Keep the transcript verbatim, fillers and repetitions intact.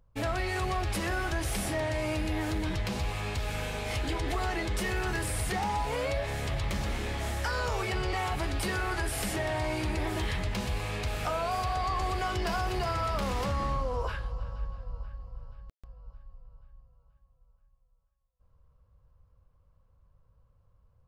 No, you won't do the same. You wouldn't do the same. Oh, you never do the same. Oh, no, no, no.